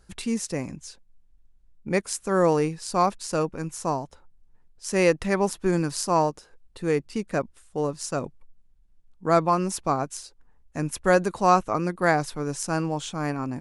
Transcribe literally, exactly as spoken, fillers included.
tea stains. Mix thoroughly soft soap and salt. Say a tablespoon of salt to a teacup full of soap. Rub on the spots and spread the cloth on the grass where the sun will shine on it.